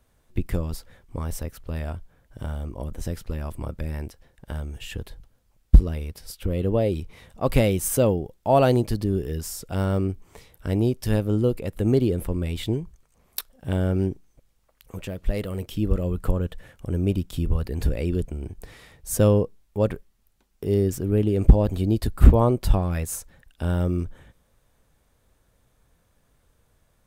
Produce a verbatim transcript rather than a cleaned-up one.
because my sax player um, or the sax player of my band um, should play it straight away. Okay, so all I need to do is um, I need to have a look at the MIDI information, um, which I played on a keyboard or recorded on a MIDI keyboard into Ableton. So what is really important, you need to quantize um,